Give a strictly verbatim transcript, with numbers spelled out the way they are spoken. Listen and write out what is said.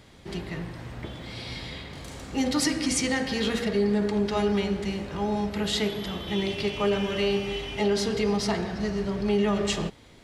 Y entonces quisiera aquí referirme puntualmente a un proyecto en el que colaboré en los últimos años, desde dos mil ocho.